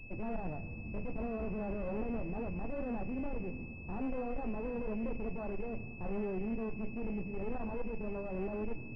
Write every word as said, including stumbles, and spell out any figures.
மதுரை அதிகமா இருக்கு. ஆண்களை விட மதுரை ரொம்ப சிறப்பா இருக்கு. அது இந்து கிறிஸ்டின் எல்லா மதத்தை எல்லா ஊரும்